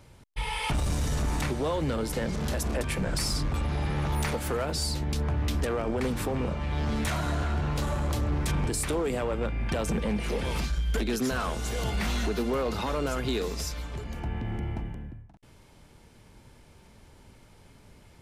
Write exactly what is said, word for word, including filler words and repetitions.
The world knows them as Petronas, but for us, they're our winning formula. The story, however, doesn't end here. Because now, with the world hot on our heels,